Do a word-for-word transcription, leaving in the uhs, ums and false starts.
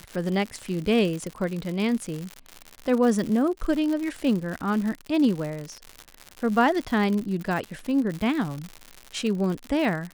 For the next few days, according to Nancy, there wasn't no putting of your finger on her anywheres, for by the time you'd got your finger down, she wa'n't there